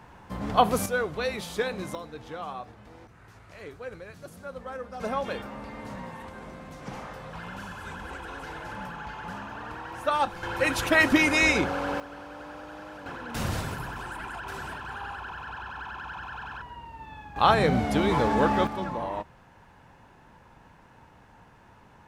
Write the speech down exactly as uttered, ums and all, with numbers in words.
Officer Wei Shen is on the job. Hey, wait a minute. That's another rider without a helmet. Stop! H K P D! I am doing the work of the law.